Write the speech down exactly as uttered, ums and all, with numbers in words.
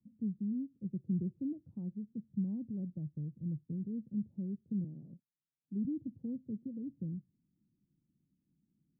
Disease is a condition that causes the small blood vessels in the fingers and toes to narrow, leading to poor circulation.